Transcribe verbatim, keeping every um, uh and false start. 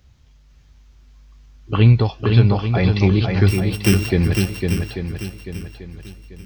Bring doch bitte noch ein Teelichtköpfchen mit.